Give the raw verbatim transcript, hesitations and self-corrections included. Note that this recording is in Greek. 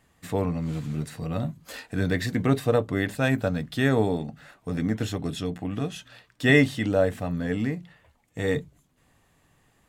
φόρο νομίζω την πρώτη φορά. Εν τω μεταξύ την πρώτη φορά που ήρθα ήταν και ο, ο Δημήτρης ο Κοτσόπουλος και η Χιλά η Φαμέλη. Ε,